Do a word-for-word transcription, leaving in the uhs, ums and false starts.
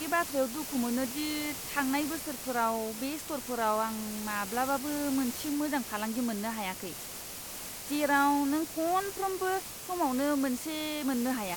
बे बाथ्रायाव दुखु मोनो दि थांनाय बोसोरफोराव बे स्ट'रफोराव आं माब्लाबाबो मोनसे मोजां फालांगि मोननो हायाखै, जेराव नों खनफ्रोमबो समावनो मोनसे मोननो हाया।